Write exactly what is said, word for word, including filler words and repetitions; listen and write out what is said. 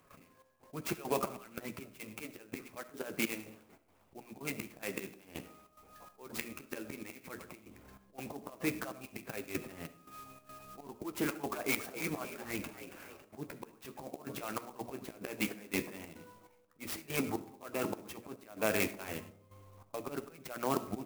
कुछ लोगों का मानना है कि जिनकी जल्दी फट जाती है उनको ही दिखाई देते हैं, और जिनकी जल्दी नहीं फटती उनको काफी कम ही दिखाई देते हैं। और कुछ लोगों का एक सही मानना है कि भूत बच्चों और जानवरों को ज्यादा दिखाई देते हैं, इसीलिए भूतों का डर बच्चों को ज्यादा रहता है। अगर कोई जानवर भूत